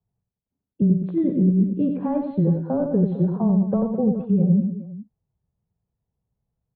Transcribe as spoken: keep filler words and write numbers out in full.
以至于一开始喝的时候都不甜。